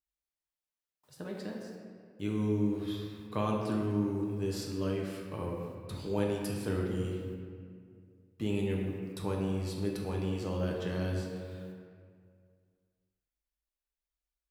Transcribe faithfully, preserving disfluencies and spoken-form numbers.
Does that make sense? You've gone through this life of twenty to thirty, being in your twenties, mid twenties, all that jazz.